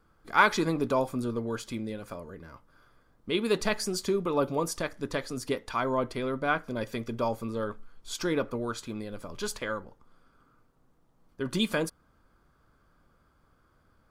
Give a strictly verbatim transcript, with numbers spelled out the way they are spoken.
I actually think the Dolphins are the worst team in the N F L right now. Maybe the Texans too, but like once tech, the Texans get Tyrod Taylor back, then I think the Dolphins are straight up the worst team in the N F L. Just terrible. Their defense